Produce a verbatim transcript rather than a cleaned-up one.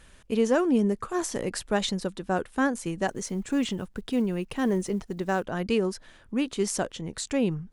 It is only in the crasser expressions of devout fancy that this intrusion of pecuniary canons into the devout ideals reaches such an extreme.